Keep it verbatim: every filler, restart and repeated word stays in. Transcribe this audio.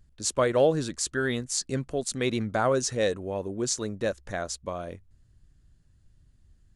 Despite all his experience, impulse made him bow his head while the whistling death passed by.